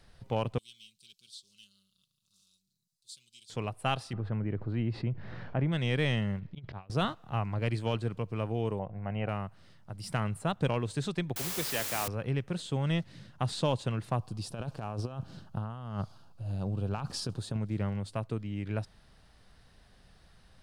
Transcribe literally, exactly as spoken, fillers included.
porta ovviamente le persone a, possiamo dire, sollazzarsi, possiamo dire così, sì, a rimanere in casa, a magari svolgere il proprio lavoro in maniera a distanza, però allo stesso tempo comunque si è a casa, e le persone associano il fatto di stare a casa a eh, un relax, possiamo dire, a uno stato di rilassamento.